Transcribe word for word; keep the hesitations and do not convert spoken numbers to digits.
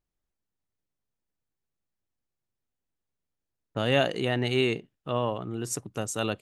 فهي يعني ايه، اه انا لسه كنت هسألك